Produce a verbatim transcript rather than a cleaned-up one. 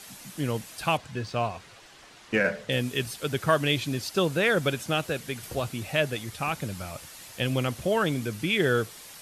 you know, topped this off. Yeah. And it's the carbonation is still there, but it's not that big fluffy head that you're talking about. And when I'm pouring the beer,